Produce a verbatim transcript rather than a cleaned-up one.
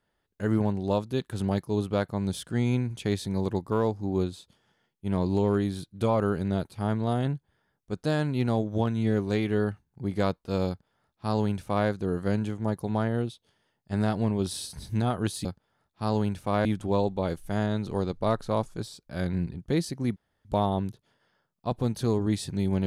Everyone loved it because Michael was back on the screen chasing a little girl who was, you know, Laurie's daughter in that timeline. But then, you know, one year later, we got the Halloween five, The Revenge of Michael Myers, and that one was not received. Halloween five received well by fans or the box office, and it basically bombed up until recently when it